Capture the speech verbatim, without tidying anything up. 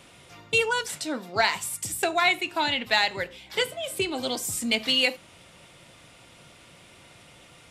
He loves to rest, so why is he calling it a bad word? Doesn't he seem a little snippy?